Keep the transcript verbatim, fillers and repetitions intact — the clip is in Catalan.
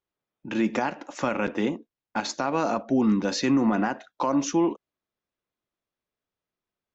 Ricard Ferrater estava a punt de ser nomenat cònsol.